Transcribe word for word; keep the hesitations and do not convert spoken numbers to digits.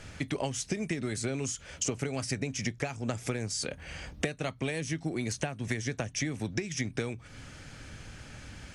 Aos trinta e dois anos, sofreu um acidente de carro na França. Tetraplégico em estado vegetativo desde então,